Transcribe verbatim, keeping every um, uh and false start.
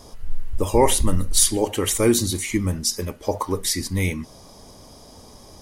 The Horsemen slaughter thousands of humans in Apocalypse's name.